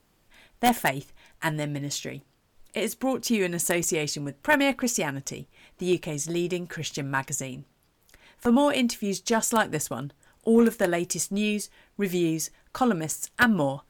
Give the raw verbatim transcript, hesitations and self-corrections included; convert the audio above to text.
their faith and their ministry. It is brought to you in association with Premier Christianity, the U K's leading Christian magazine. For more interviews just like this one, all of the latest news, reviews, columnists and more,